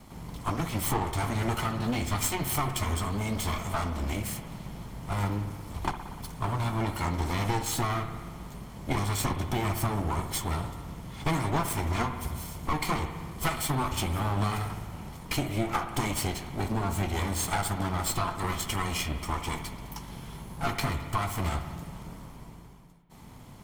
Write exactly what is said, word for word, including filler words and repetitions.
I'm looking forward to having a look underneath. I've seen photos on the internet of underneath. Um, I want to have a look under there. There's, uh, you know, as I said, the B F O works well. Anyway, waffling now. Okay, thanks for watching. I'll uh, keep you updated with more videos as and when I start the restoration project. Okay, bye for now.